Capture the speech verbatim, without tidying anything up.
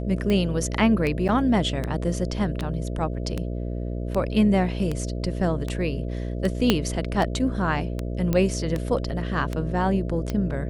McLean was angry beyond measure at this attempt on his property, for in their haste to fell the tree, the thieves had cut too high and wasted a foot and a half of valuable timber.